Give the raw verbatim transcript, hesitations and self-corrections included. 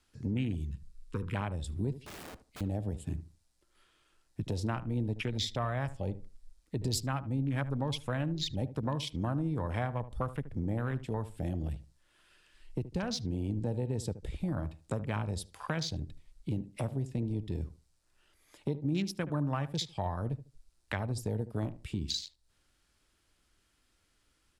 mean that God is with you in everything. It does not mean that you're the star athlete. It does not mean you have the most friends, make the most money, or have a perfect marriage or family. It does mean that it is apparent that God is present in everything you do. It means that when life is hard, God is there to grant peace.